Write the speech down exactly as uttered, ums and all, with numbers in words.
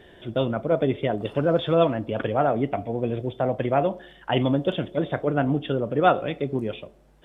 resultado de una prueba pericial, después de habérselo dado a una entidad privada, oye, tampoco que les gusta lo privado, hay momentos en los cuales se acuerdan mucho de lo privado, ¿eh? Qué curioso.